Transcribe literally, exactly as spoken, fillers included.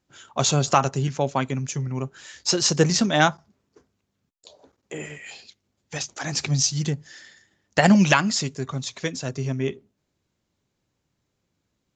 og så starter det helt forfra igen om tyve minutter. Så, så der ligesom er, øh, hvad, hvordan skal man sige det, der er nogle langsigtede konsekvenser af det her med,